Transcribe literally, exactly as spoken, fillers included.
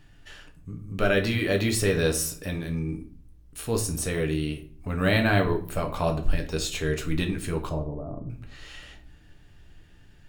But I do I do say this in, in full sincerity. When Ray and I were, felt called to plant this church, we didn't feel called alone.